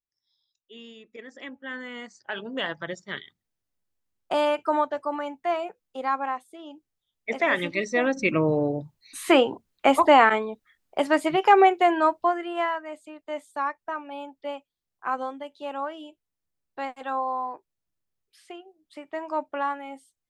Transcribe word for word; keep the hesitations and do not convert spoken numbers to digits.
¿Y tienes en planes algún viaje para este año? Eh, como te comenté, ir a Brasil, ¿Este año quieres ir a específica, Brasil o...? sí, este Ok. año. Específicamente no podría decirte exactamente a dónde quiero ir, pero sí, sí tengo planes